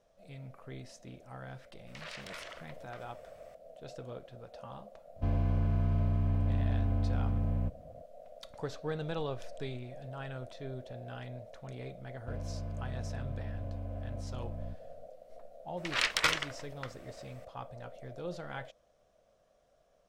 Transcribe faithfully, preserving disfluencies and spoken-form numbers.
increase the R F gain. So let's crank that up just about to the top. And um, of course, we're in the middle of the nine oh two to nine twenty-eight megahertz I S M band. And so all these crazy signals that you're seeing popping up here, those are actually